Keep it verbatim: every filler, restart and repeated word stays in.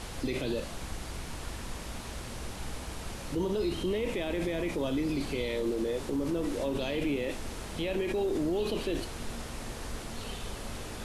देखा जाए तो मतलब इतने प्यारे प्यारे कवालीज लिखे हैं उन्होंने, तो मतलब और गाए भी है कि यार मेरे को वो सबसे